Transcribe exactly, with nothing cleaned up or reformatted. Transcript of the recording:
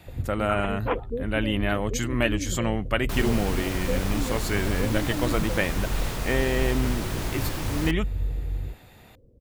La, la linea, o ci, meglio ci sono parecchi rumori, non so se da che cosa dipenda. E, e negli ultimi